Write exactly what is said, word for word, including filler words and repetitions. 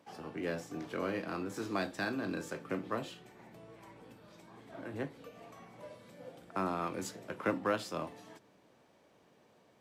So hope you guys enjoy. Um, this is my ten, and it's a crimp brush right here. Um, it's a crimp brush, so